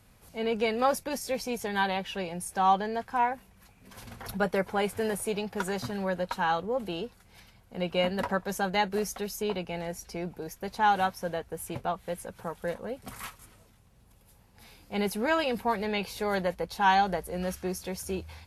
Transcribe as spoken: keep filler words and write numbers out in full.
And again, most booster seats are not actually installed in the car, but they're placed in the seating position where the child will be. And again, the purpose of that booster seat, again, is to boost the child up so that the seatbelt fits appropriately. And it's really important to make sure that the child that's in this booster seat